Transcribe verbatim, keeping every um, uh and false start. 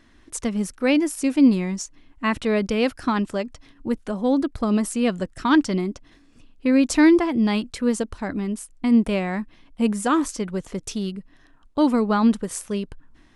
of his greatest souvenirs, after a day of conflict with the whole diplomacy of the continent, he returned at night to his apartments, and there, exhausted with fatigue, overwhelmed with sleep,